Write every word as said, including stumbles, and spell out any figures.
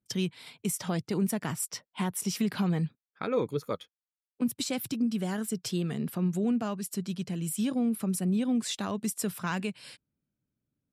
ist heute unser Gast. Herzlich willkommen. Hallo, grüß Gott. Uns beschäftigen diverse Themen, vom Wohnbau bis zur Digitalisierung, vom Sanierungsstau bis zur Frage,